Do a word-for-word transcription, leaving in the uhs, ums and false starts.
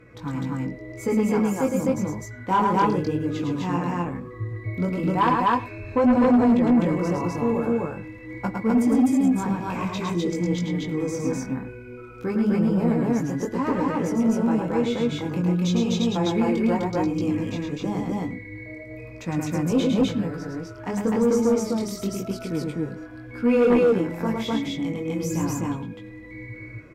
Time. Sending, Sending out signals, signals validating the original pattern. Looking, Looking back, back when one wondered what it was all for. A coincidence in time catches the attention of the listener, bringing, bringing awareness that the pattern is only a vibration that can be changed by redirecting the image within. Transformation occurs as the voice starts to speak the truth, creating a reflection in a new sound.